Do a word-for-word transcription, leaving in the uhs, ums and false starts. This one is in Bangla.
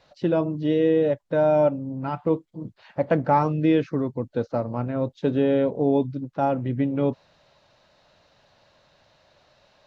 ছিলাম যে একটা নাটক, একটা গান দিয়ে শুরু করতে স্যার, মানে হচ্ছে যে ও তার বিভিন্ন